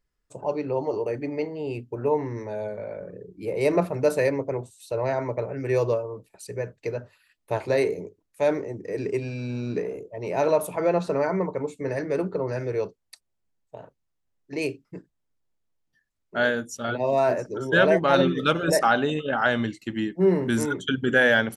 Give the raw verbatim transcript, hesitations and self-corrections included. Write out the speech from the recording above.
صحابي اللي هم القريبين مني كلهم آه، يا يا اما في هندسه، يا اما كانوا في ثانويه عامه كانوا علم رياضه في حاسبات كده. فهتلاقي فاهم ال ال ال يعني اغلب صحابي وانا في ثانويه عامه ما كانوش من علم علوم، كانوا من علم رياضه. ليه؟ ايوه اللي صحيح. هو بس بس هي ولا بيبقى تعالى المدرس لا. عليه عامل كبير، امم بالذات امم في البدايه يعني.